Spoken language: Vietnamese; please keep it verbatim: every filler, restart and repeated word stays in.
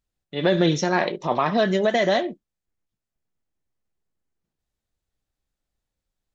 thì bên mình sẽ lại thoải mái hơn những vấn đề đấy.